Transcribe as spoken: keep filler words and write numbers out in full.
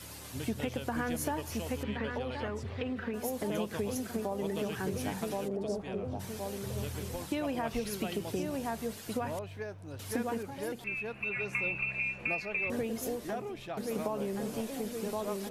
If you pick up the handset, you pick up the handset, also increase and decrease the volume of your handset. Here we have your speaker key. Here we have your speaker key. Increase the volume and decrease the volume.